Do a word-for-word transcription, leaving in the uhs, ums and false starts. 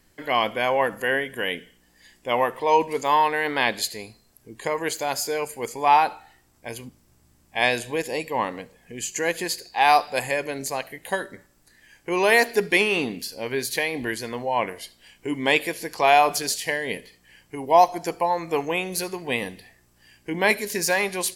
God, thou art very great. Thou art clothed with honor and majesty, who coverest thyself with light as, as with a garment, who stretchest out the heavens like a curtain, who layeth the beams of his chambers in the waters, who maketh the clouds his chariot, who walketh upon the wings of the wind, who maketh his angels